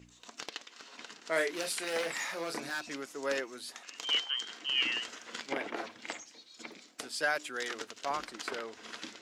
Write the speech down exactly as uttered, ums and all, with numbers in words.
Alright, yesterday I wasn't happy with the way it was went to saturate it with epoxy, so